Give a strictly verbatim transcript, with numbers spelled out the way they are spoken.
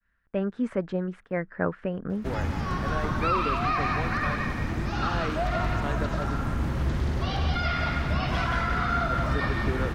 Thank you, said Jimmy Scarecrow faintly. And I know this because one time I signed up as a